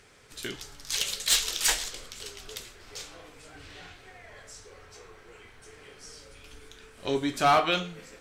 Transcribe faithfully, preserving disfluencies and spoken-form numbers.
Two. Obi Toppin,